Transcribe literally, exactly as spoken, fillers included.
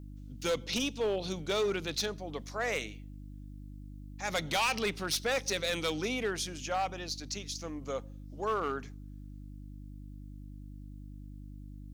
the people who go to the temple to pray have a godly perspective, and the leaders whose job it is to teach them the Word